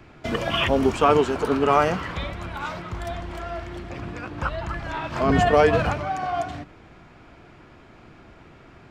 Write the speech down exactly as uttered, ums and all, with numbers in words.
De handen op zuivel zetten, omdraaien. Armen spreiden.